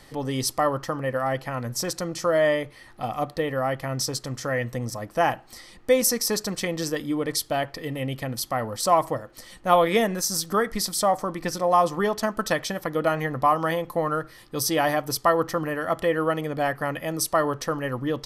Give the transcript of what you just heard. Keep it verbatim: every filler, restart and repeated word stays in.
the Spyware Terminator icon and system tray, uh, updater icon system tray, and things like that. Basic system changes that you would expect in any kind of spyware software. Now again, this is a great piece of software because it allows real-time protection. If I go down here in the bottom right hand corner, you'll see I have the Spyware Terminator updater running in the background and the Spyware Terminator real-time